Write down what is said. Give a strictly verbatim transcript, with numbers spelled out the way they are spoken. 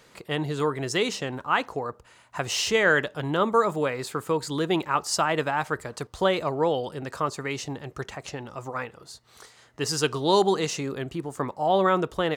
and his organization, I Corp, have shared a number of ways for folks living outside of Africa to play a role in the conservation and protection of rhinos. This is a global issue, and people from all around the planet